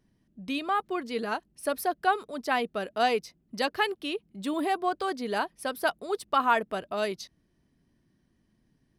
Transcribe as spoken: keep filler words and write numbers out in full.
दीमापुर जिला सबसँ कम ऊँचाई पर अछि जखन कि ज़ुहेंबोतो जिला सबसँ ऊँच पहाड़ पर अछि।